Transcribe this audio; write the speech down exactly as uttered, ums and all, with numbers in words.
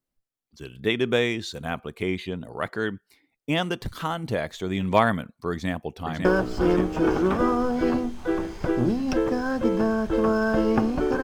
Is it a database, an application, a record? And the context or the environment, for example, time.